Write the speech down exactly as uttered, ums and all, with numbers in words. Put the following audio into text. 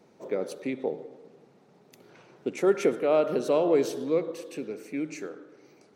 God's people. The Church of God has always looked to the future